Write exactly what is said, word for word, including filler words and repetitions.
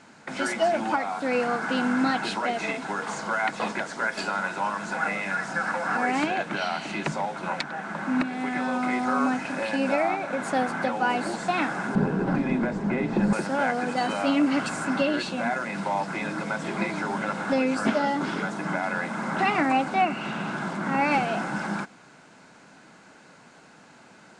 Just go to part three, it will be much better. Right cheek where it's scratched, he's got scratches on his arms and hands. Where he said uh, she assaulted him. Now, we can locate her my computer, and, uh, it says device found. Do the investigation, but so, that's uh, the investigation. There's battery involved, being a domestic nature, we're going to There's the domestic battery. Printer right there. Alright.